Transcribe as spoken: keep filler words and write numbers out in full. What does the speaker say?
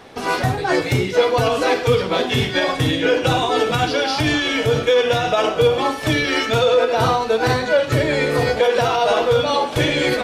Je vois ça que je vais divertir. Le lendemain je jure que la barbe m'en fume. Le lendemain je jure que la barbe m'en fume.